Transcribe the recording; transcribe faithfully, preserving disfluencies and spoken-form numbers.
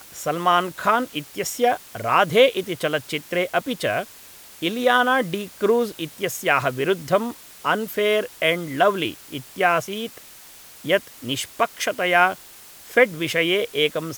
सल्मान् खान् इत्यस्य राधे इति चलच्चित्रे अपि च इलियाना डीक्रूज़् इत्यस्याः विरुद्धं अनफेयर एण्ड् लव्ली इत्यासीत् यत् निष्पक्षतया फेड् विषये एकं